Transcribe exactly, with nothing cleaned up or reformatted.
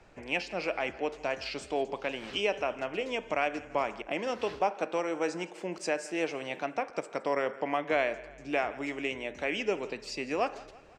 Конечно же, iPod Touch шестого поколения. И это обновление правит баги. А именно тот баг, который возник в функции отслеживания контактов, которая помогает для выявления ковида, вот эти все дела,